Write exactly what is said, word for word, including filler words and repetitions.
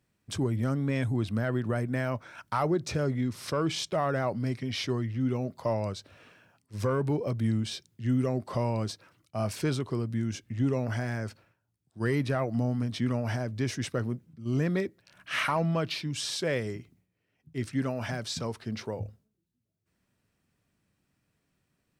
to a young man who is married right now, I would tell you first start out making sure you don't cause verbal abuse, you don't cause uh, physical abuse, you don't have rage out moments, you don't have disrespect. Limit how much you say if you don't have self-control.